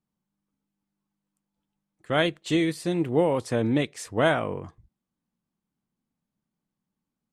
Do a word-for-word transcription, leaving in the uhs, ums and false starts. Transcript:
Grape juice and water mix well.